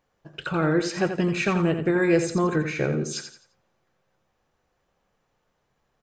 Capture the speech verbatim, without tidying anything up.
Concept cars have been shown at various motor shows.